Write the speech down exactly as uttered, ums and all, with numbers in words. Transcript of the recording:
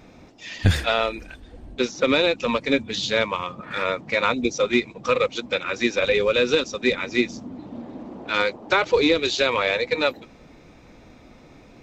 بالزمانات لما كنت بالجامعة كان عندي صديق مقرب جدا عزيز علي ولا زال صديق عزيز. تعرفوا أيام الجامعة يعني كنا